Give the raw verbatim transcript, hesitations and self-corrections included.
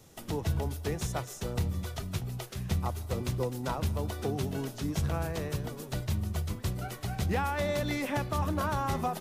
Por compensação, abandonava o povo de Israel, e a ele retornava